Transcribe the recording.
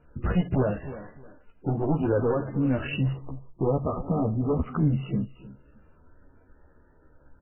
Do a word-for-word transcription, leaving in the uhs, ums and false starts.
pris place au groupe de la droite monarchiste et appartint à diverses commissions.